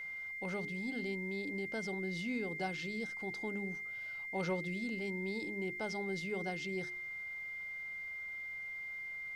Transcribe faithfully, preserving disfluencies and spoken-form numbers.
Aujourd'hui, l'ennemi n'est pas en mesure d'agir contre nous. Aujourd'hui, l'ennemi n'est pas en mesure d'agir